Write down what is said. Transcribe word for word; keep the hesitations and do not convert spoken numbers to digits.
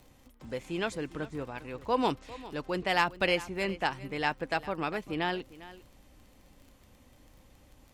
vecinos del propio barrio. ¿Cómo? Lo cuenta la presidenta de la plataforma vecinal,